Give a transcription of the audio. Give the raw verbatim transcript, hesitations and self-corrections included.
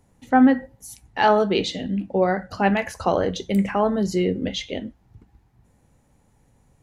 From its elevation, or Climax College in Kalamazoo, Michigan.